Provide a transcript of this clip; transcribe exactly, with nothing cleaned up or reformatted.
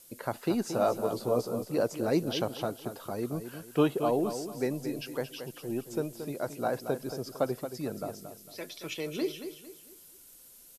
Cafés haben oder sowas und die als Leidenschaft halt betreiben, durchaus, wenn sie entsprechend strukturiert sind, sich als Lifestyle-Business qualifizieren lassen. Selbstverständlich.